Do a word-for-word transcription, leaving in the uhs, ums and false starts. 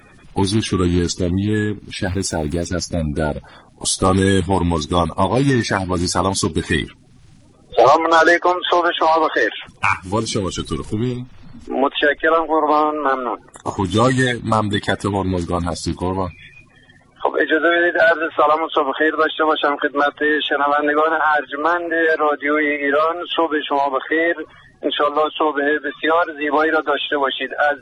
عضو شورای اسلامی شهر سرگز هستند در استان هرمزگان. آقای شهبازی سلام، صبح بخیر. سلام علیکم، صبح شما بخیر. احوال شما چطور؟ خوبی؟ متشکرم قربان، ممنون. کجای مملکت هرمزگان هستی قربان؟ خب اجازه بدید عرض سلام و صبح خیر داشته باشم خدمت شنوندگان ارجمند رادیوی ایران. صبح شما بخیر، انشالله صبح بسیار زیبایی را داشته باشید. از